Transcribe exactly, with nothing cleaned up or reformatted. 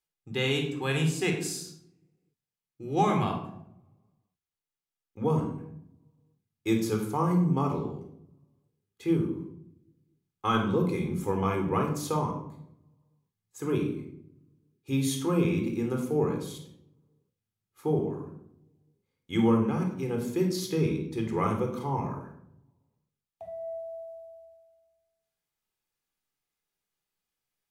Day twenty-six. Warm-up. one. It's a fine muddle. two. I'm looking for my right sock. three. He strayed in the forest. four. You are not in a fit state to drive a car.